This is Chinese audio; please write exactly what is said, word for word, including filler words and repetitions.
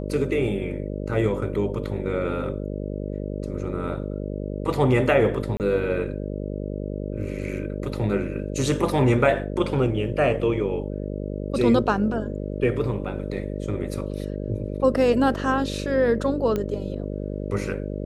这个电影它有很多不同的，怎么说呢？不同年代有不同的日，不同的日，就是不同年代不同的年代都有不同的版本。对，不同的版本，对，说的没错。OK， 那它是中国的电影？不是。